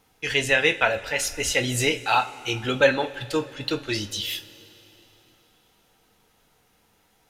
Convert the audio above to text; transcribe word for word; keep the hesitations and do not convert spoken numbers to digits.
réservé par la presse spécialisée à est globalement plutôt plutôt positif.